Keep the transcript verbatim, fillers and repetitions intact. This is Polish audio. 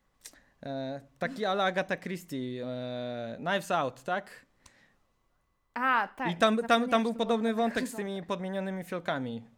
E, taki ala Agatha Christie, e, Knives Out, tak? A, tak. I tam, tam, tam był podobny wątek z tymi podmienionymi fiolkami.